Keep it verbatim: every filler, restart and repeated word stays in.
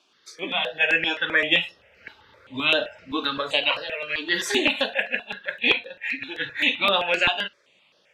Gue gak, gak ada niatan main jazz. Gue gue gampang sadarnya kalau main jazz. Gue gak mau sadar.